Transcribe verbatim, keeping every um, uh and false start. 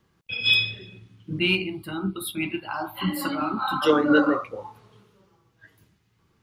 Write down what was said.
They in turn persuaded Alfred Sarant to join the network.